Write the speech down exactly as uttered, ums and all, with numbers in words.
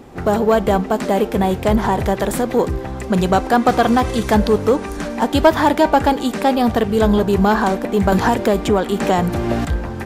bahwa dampak dari kenaikan harga tersebut menyebabkan peternak ikan tutup akibat harga pakan ikan yang terbilang lebih mahal ketimbang harga jual ikan.